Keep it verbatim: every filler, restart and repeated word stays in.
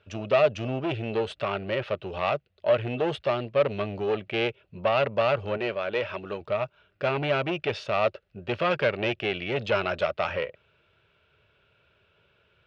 جودہ جنوبی ہندوستان میں فتوحات اور ہندوستان پر منگول کے بار بار ہونے والے حملوں کا کامیابی کے ساتھ دفاع کرنے کے لیے جانا جاتا ہے۔